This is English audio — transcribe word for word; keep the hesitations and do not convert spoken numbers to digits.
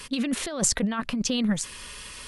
Even Phyllis could not contain herself.